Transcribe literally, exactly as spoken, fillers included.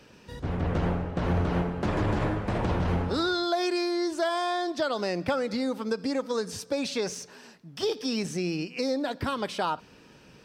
Ladies and gentlemen, coming to you from the beautiful and spacious Geek Easy in a comic shop.